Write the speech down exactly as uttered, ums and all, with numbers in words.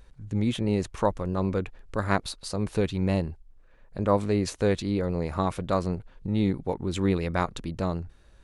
The mutineers proper numbered perhaps some thirty men, and of these thirty only half a dozen knew what was really about to be done.